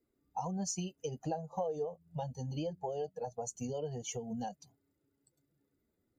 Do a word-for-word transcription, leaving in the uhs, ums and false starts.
Aún así, el clan Hoyo mantendría el poder tras bastidores del shogunato.